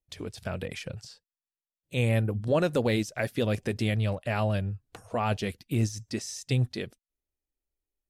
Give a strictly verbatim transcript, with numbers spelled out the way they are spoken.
to its foundations. And one of the ways I feel like the Daniel Allen project is distinctive